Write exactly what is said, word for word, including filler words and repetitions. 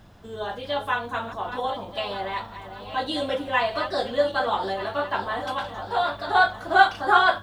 เบื่อที่จะฟังคำขอโทษของแกแล้วพอยืมไปทีไรก็เกิดเรื่องตลอดเลยแล้วก็กลับมาแล้วก็ว่าขอโทษขอโทษขอโทษขอโทษ